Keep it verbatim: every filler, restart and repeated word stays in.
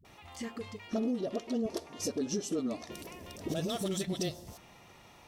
C'est à côté. Ah oui, il n'y a pas de prénom. Il s'appelle juste Leblanc. Maintenant, il faut nous écouter.